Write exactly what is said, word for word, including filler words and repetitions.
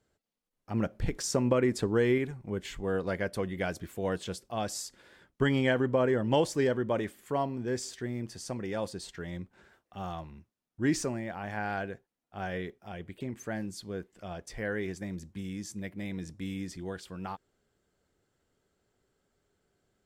I'm going to pick somebody to raid, which we're, like I told you guys before, it's just us bringing everybody or mostly everybody from this stream to somebody else's stream. Um, recently I had, I, I became friends with uh, Terry. His name's Bees. Nickname is Bees. He works for Not